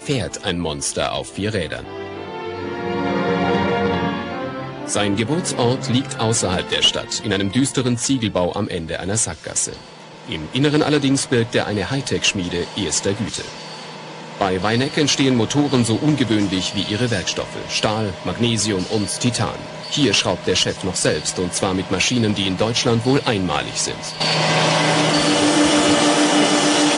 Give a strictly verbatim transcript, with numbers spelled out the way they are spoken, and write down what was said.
fährt ein Monster auf vier Rädern. Sein Geburtsort liegt außerhalb der Stadt, in einem düsteren Ziegelbau am Ende einer Sackgasse. Im Inneren allerdings birgt er eine Hightech-Schmiede erster Güte. Bei Weineck entstehen Motoren so ungewöhnlich wie ihre Werkstoffe: Stahl, Magnesium und Titan. Hier schraubt der Chef noch selbst, und zwar mit Maschinen, die in Deutschland wohl einmalig sind.